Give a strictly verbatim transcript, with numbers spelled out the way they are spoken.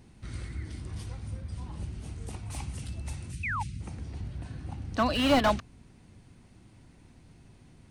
Don't eat it. Don't